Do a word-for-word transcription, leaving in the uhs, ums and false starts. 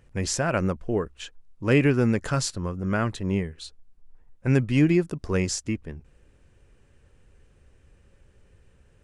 They sat on the porch, later than the custom of the mountaineers, and the beauty of the place deepened.